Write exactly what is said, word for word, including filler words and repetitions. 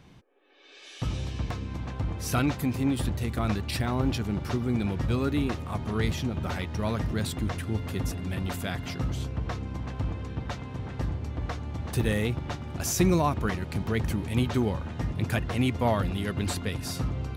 Sun continues to take on the challenge of improving the mobility and operation of the hydraulic rescue toolkits it manufactures. Today, a single operator can break through any door and cut any bar in the urban space,